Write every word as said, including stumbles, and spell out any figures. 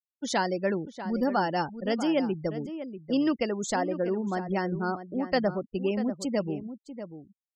ಶಾಲೆಗಳು ಬುಧವಾರ ರಜೆಯಲ್ಲಿದ್ದವು. ಇನ್ನು ಕೆಲವು ಶಾಲೆಗಳು ಮಧ್ಯಾಹ್ನ ಊಟದ ಹೊತ್ತಿಗೆ ಮುಚ್ಚಿದವು.